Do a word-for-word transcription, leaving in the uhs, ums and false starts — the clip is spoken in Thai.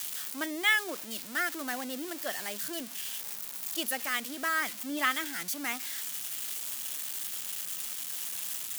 มันน่าหงุดหงิดมากรู้ไหมวันนี้ที่มันเกิดอะไรขึ้นกิจการที่บ้านมีร้านอาหารใช่ไหม